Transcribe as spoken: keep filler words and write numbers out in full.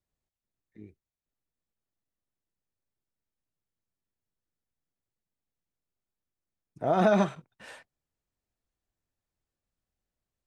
Sí. Ah,